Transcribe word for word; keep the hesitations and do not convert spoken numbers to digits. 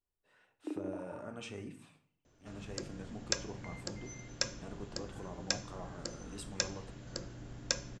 فانا شايف انا شايف انك ممكن تروح مع فندق. انا كنت بدخل على موقع آه، اسمه يلا